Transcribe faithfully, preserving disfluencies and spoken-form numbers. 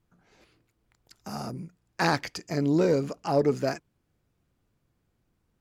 um, act and live out of that